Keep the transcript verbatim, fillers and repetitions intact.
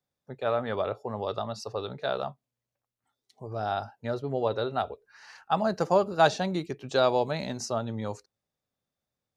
میکردم یا برای خانواده‌ام استفاده میکردم و نیاز به مبادله نبود. اما اتفاق قشنگی که تو جوامع انسانی میفته